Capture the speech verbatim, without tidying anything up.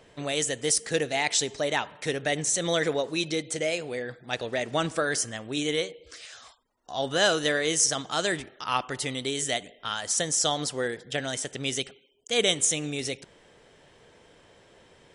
ways that this could have actually played out. Could have been similar to what we did today, where Michael read one first and then we did it. Although there is some other opportunities that uh, since Psalms were generally set to music, they didn't sing music